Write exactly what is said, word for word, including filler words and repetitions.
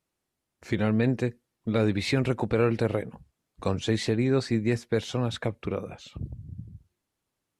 Finalmente, la división recuperó el terreno, con seis heridos y diez personas capturadas.